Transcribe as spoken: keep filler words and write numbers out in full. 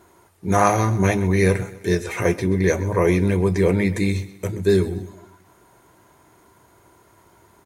Na, mae'n wir, bydd rhaid i William roi newyddion iddi yn fyw.